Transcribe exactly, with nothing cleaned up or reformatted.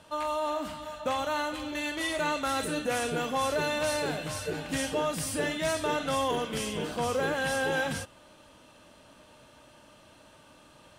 دارم میمیرم از دلهوره کی قصه منو میخوره